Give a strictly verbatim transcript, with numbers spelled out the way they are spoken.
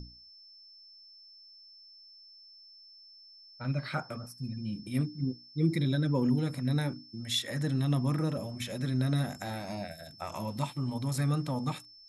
عندك حق، بس يعني يمكن يمكن اللي انا بقوله لك ان انا مش قادر ان انا ابرر، او مش قادر ان انا أ- أ- اوضح له الموضوع زي ما انت وضحت.